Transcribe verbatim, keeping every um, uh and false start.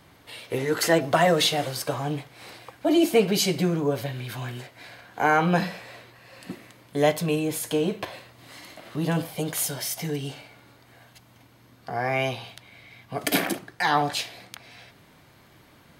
It looks like Bioshadow's gone. What do you think we should do to him, everyone? Um, let me escape? We don't think so, Stewie. Alright. Ouch.